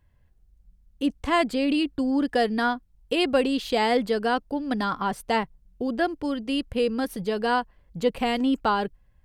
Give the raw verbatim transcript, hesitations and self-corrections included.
इत्थै जेह्ड़ी टूर करना एह् बड़ी शैल जगह घुम्मना आस्तै उधमपुर दी फेमस जगह जखैनी पार्क